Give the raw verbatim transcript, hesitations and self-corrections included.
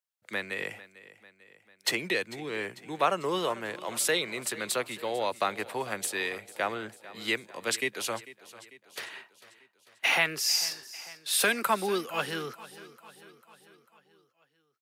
man øh, tænkte, at nu, øh, nu var der noget om, øh, om sagen, indtil man så gik over og bankede på hans øh, gamle hjem. Og hvad skete der så? Hans søn kom ud og hed